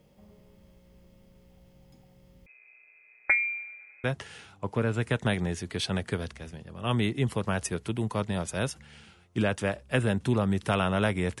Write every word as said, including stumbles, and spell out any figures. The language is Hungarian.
akkor ezeket megnézzük, és ennek következménye van. Ami információt tudunk adni, az ez, illetve ezen túl, ami talán a legértékesebb,